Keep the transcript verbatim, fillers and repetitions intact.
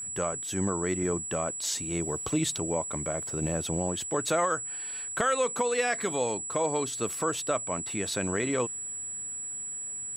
dot zoomer radio dot c a. We're pleased to welcome back to the Naz and Wally Sports Hour Carlo Colaiacovo, co-host of First Up on T S N Radio.